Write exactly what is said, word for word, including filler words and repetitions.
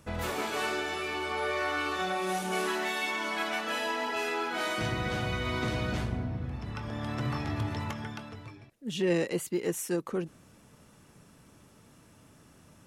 ج اس بی اس کرد